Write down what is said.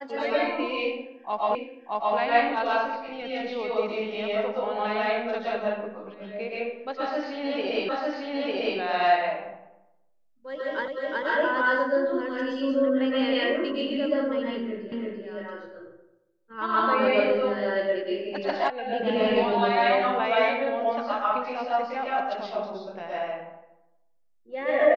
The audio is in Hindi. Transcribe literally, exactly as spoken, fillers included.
ऑफलाइन थी। ऑफ ऑफलाइन क्लासेस कितनी अच्छी होती थी, अब तो ऑनलाइन के चक्कर में घुस रह के बस स्किल देख रहा है। वही, अरे आजकल तो हर चीज तो मैं कह रही हूँ डिग्री तक ऑनलाइन ही होती है आजकल। हाँ हाँ, हाँ वही तो। ज्यादा करके कि अच्छा क्या लगता है, डिग्री ले लो। ऑनलाइन या ऑफलाइन में कौन सा आपके हिसाब से क्या अच्छा हो सकता है? यार